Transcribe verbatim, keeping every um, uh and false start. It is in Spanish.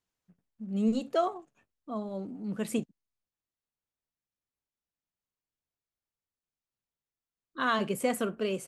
¿Niñito o mujercita? Ah, que sea sorpresa.